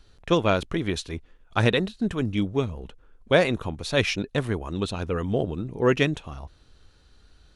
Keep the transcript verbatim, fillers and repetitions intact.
Twelve hours previously I had entered into a new world, where in conversation everyone was either a Mormon or a Gentile.